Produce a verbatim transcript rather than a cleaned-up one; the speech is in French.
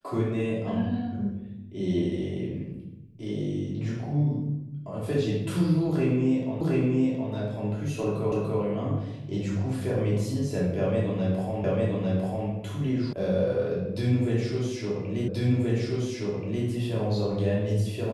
connais un peu. Ah! Et, et du coup, en fait, j'ai toujours aimé, en, toujours aimé en apprendre plus sur le corps, le corps humain. Et du coup, faire médecine, ça me permet d'en apprendre, permet d'en apprendre tous les jours euh, de nouvelles choses sur les, de nouvelles choses sur les différents organes, les différents